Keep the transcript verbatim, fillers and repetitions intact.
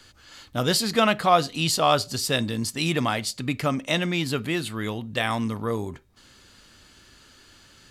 Now this is going to cause Esau's descendants, the Edomites, to become enemies of Israel down the road.